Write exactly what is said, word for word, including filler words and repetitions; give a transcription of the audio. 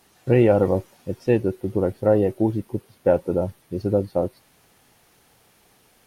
Ray arvab, et seetõttu tuleks raie kuusikutes peatada ja seda ta saaks.